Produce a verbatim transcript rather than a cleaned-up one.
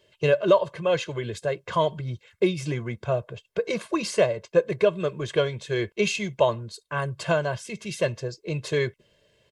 You know, a lot of commercial real estate can't be easily repurposed. But if we said that the government was going to issue bonds and turn our city centres into